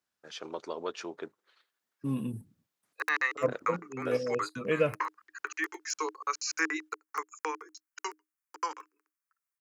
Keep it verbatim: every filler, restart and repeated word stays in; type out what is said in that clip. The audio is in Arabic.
عشان ما اتلخبطش وكده. إمم، إمم. طب قُل لي اسمه إيه ده؟